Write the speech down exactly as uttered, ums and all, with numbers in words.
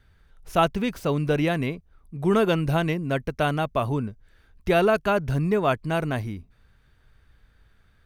सात्त्विक सौंदर्याने, गुणगंधाने नटताना पाहून त्याला का धन्य वाटणार नाही.